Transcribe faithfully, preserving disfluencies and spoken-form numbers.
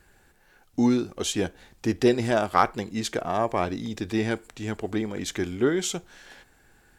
ud og siger, det er den her retning, I skal arbejde i, det er det her, de her problemer, I skal løse.